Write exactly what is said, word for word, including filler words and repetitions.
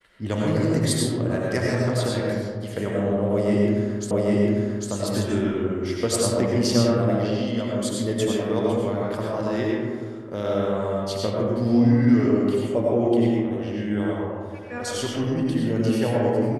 Il a envoyé un texto à la dernière personne à qui il fallait renvoyer. C'est un espèce de, je sais pas, c'est un technicien de la régie, un mosquinette sur les bords, tu vois, un crâne rasé, euh, un type un peu bourru, euh, qui ne faut pas provoquer. J'ai eu un- C'est surtout lui qui est indifférent avec nous.